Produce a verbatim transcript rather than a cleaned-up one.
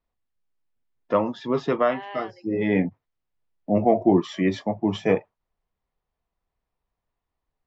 Então, se você vai Ah, legal. fazer um concurso e esse concurso é